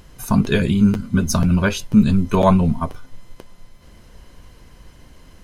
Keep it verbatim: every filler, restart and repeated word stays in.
fand er ihn mit seinen Rechten in Dornum ab.